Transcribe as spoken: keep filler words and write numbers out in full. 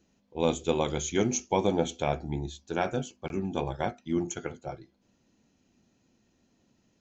Les delegacions poden estar administrades per un delegat i un secretari.